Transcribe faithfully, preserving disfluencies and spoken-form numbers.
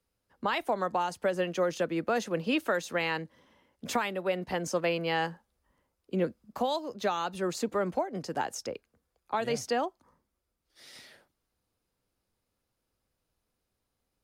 My former boss, President George W. Bush, when he first ran, trying to win Pennsylvania, you know, coal jobs are super important to that state. Are yeah. they still?